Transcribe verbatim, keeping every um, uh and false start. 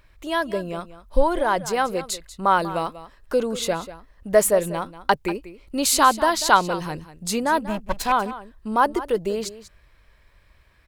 ਕੀਤੀਆਂ ਗਈਆਂ ਹੋਰ ਰਾਜਾਂ ਵਿੱਚ ਮਾਲਵਾ, ਕਰੂਸ਼ਾ, ਦਸਰਨਾ ਅਤੇ ਨਿਸ਼ਾਦਾ ਸ਼ਾਮਲ ਹਨ, ਜਿਨ੍ਹਾਂ ਦੀ ਪਛਾਣ ਮੱਧ ਪ੍ਰਦੇਸ਼